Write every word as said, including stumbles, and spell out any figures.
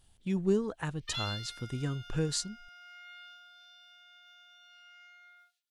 You will advertise for the young person?